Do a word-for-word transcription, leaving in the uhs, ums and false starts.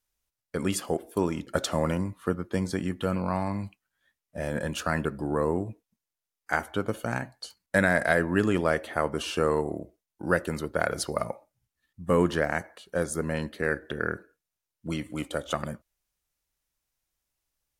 at least hopefully atoning for the things that you've done wrong and, and trying to grow after the fact. And I, I really like how the show reckons with that as well. Bojack, as the main character, we've we've touched on it.